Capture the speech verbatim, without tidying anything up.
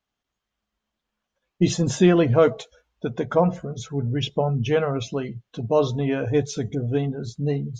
He sincerely hoped that the conference would respond generously to Bosnia-Herzegovina's needs.